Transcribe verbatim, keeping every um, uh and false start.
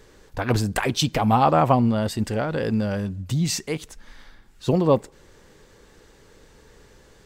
Daar hebben ze Daichi Kamada van uh, Sint-Truiden. En uh, die is echt, zonder dat